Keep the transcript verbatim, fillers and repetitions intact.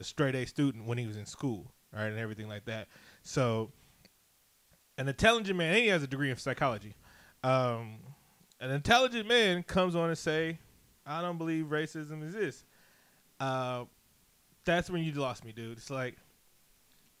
a straight A student when he was in school, right, and everything like that. So, an intelligent man, and he has a degree in psychology. Um, an intelligent man comes on and say, I don't believe racism exists. Uh, that's when you lost me, dude. It's like,